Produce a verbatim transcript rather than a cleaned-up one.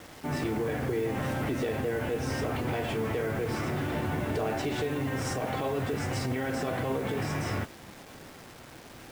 So you work with physiotherapists, occupational therapists, dietitians, psychologists, neuropsychologists.